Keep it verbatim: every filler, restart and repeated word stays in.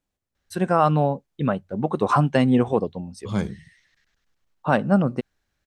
それが、あの、今言った僕と反対にいる方だと思うんですよ。はい。はい。なので、